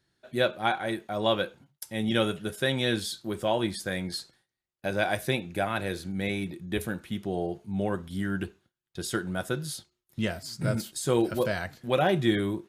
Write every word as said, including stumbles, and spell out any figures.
Yep, I, I, I love it. And, you know, the, the thing is with all these things, as I, I think God has made different people more geared to certain methods. Yes, that's so a what, fact. What I do